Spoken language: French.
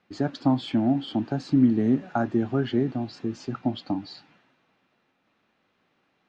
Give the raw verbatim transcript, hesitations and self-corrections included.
Les abstentions sont assimilées à des rejets dans ces circonstances.